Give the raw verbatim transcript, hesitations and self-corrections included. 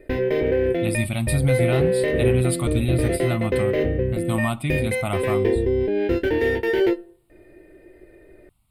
Les diferències més grans eren les escotilles d'accés al motor, els pneumàtics i els parafangs.